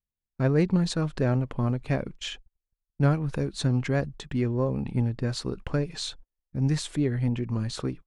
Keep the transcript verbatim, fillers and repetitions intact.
I laid myself down upon a couch, not without some dread to be alone in a desolate place, and this fear hindered my sleep.